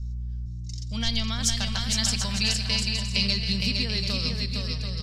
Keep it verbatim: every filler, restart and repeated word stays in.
Un año más, Cartagena se convierte en el principio de todo.